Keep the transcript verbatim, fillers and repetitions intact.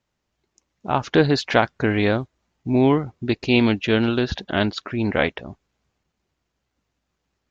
After his track career, Moore became a journalist and screenwriter.